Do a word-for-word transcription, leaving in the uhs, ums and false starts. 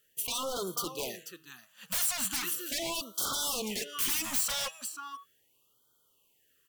fallen today. today. This is the third time that King Saul